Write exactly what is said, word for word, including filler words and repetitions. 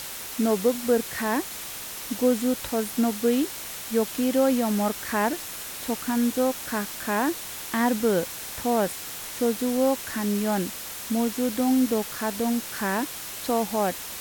नबोक-बोरखा, गजु-थजनबै, यकिर'-यमरखार, सखानज'-खाखा, आरबो, थस, सजुव'-खानयन, मजुदं-दखादंखा, सहद।